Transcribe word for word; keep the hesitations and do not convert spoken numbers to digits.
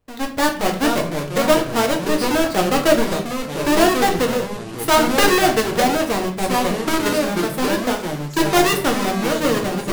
ଜୁତା ପଦ୍ମ ଏବଂ ହରେ କୃଷ୍ଣ ଜପ କରିବ ତୁରନ୍ତ ତୁମେ ସମ୍ପୂର୍ଣ୍ଣ ବିଜ୍ଞାନ ଜାଣିପାରିବ। ସହିତ କିପରି ସମ୍ବନ୍ଧ